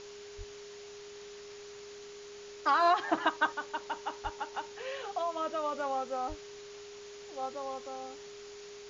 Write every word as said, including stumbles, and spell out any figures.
아, 어, 맞아, 맞아, 맞아. 맞아, 맞아.